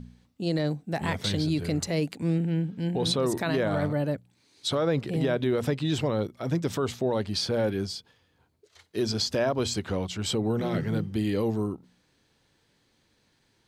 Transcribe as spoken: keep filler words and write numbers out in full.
you know, the yeah, action you can take. Mm-hmm, mm-hmm. Well, so, That's kind of yeah. how I read it. So I think, yeah. yeah, I do. I think you just want to, I think the first four, like you said, is is establish the culture. So we're not mm-hmm. going to be over